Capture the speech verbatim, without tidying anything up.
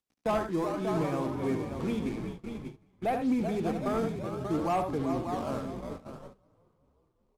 Start your email with greetings. Let me be the first to welcome you to Earth.